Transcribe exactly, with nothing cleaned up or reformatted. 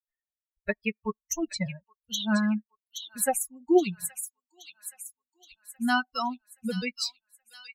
takie poczucie, że zasługuje na to, by być